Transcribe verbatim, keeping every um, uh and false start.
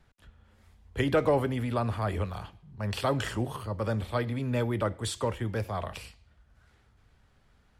Peid â gofyn i fi lanhau hwnna. Mae'n llawn llwch a byddai'n rhaid i fi newid a gwisgo rhywbeth arall.